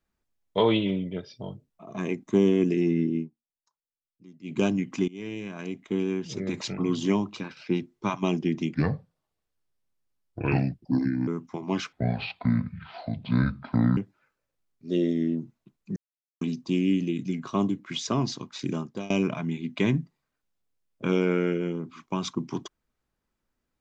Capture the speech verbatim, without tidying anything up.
Oh oui, oui, bien sûr. avec euh, les, les dégâts nucléaires, avec euh, cette Mhm. explosion qui a fait pas mal de dégâts. Ouais, donc, euh, pour moi, je pense qu'il faudrait que les, les, les, les grandes puissances occidentales américaines, euh, je pense que pour